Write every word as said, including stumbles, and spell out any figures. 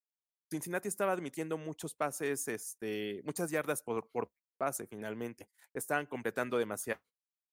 Cincinnati estaba admitiendo muchos pases, este, muchas yardas por, por pase finalmente. Estaban completando demasiado